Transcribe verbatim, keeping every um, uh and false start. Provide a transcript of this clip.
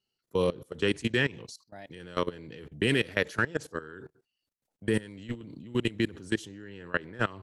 for, for J T Daniels. Right. You know, and if Bennett had transferred, then you, you wouldn't be in the position you're in right now.